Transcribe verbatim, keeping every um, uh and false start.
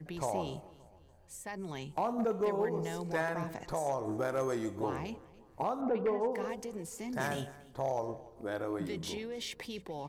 B C, suddenly on the go, there were no more prophets. Tall wherever you go. Why? On the because go, God didn't send any. Tall wherever you the go. Jewish people